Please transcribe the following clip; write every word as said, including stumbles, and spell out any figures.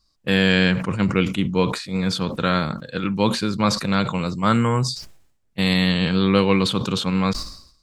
Eh, por ejemplo, el kickboxing es otra. El box es más que nada con las manos. Eh, luego los otros son más.